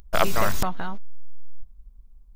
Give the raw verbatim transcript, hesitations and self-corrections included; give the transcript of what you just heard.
Up north.